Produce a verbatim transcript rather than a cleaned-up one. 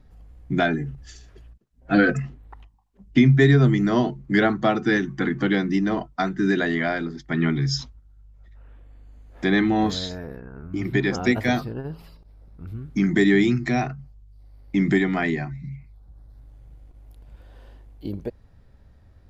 Dale. A ver, ¿qué imperio dominó gran parte del territorio andino antes de la llegada de los españoles? Tenemos Eh, Imperio ¿Me das las Azteca, opciones? Ujú. Imperio Inca, Imperio Maya.